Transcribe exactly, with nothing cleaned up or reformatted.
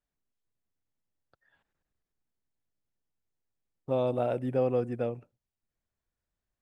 اه لا، دي دولة ودي دولة.